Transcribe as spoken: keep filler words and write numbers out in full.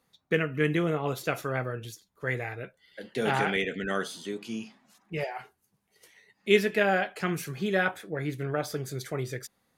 been been doing all this stuff forever and just great at it. A dojo uh, made of Minoru Suzuki. Yeah. Iizuka comes from Heat Up, where he's been wrestling since twenty sixteen.